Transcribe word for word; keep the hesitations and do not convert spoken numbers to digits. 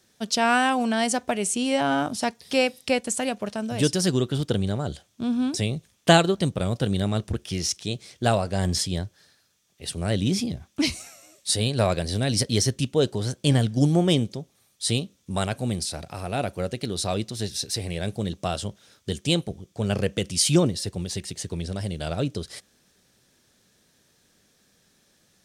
Mochada, una desaparecida, o sea, ¿qué, qué te estaría aportando eso? Yo te aseguro que eso termina mal, uh-huh. ¿sí? Tarde o temprano termina mal porque es que la vagancia es una delicia, ¿sí? La vagancia es una delicia y ese tipo de cosas en algún momento, ¿sí? Van a comenzar a jalar. Acuérdate que los hábitos se, se generan con el paso del tiempo, con las repeticiones se, se, se comienzan a generar hábitos.